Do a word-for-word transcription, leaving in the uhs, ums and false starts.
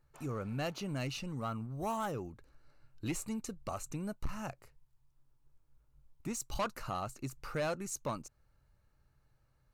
your imagination run wild, listening to Busting the Pack. This podcast is proudly sponsored